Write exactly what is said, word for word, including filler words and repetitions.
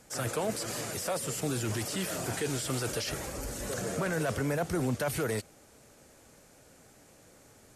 cinquante, et ça, ce sont des objectifs auxquels nous sommes attachés. Bueno, la primera pregunta, Florencia.